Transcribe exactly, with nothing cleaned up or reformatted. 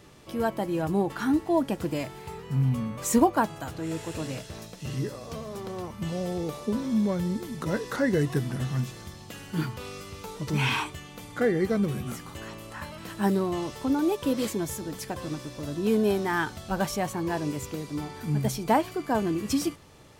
きゅうあたりはもう観光客ですごかったということで、うん、いやもうほんまに海外行ってるみたいな感じ、うん、とね、海外行かんでもいいな。すごかった。あのこのね ケービーエス のすぐ近くのところで有名な和菓子屋さんがあるんですけれども、うん、私大福買うのにいちじ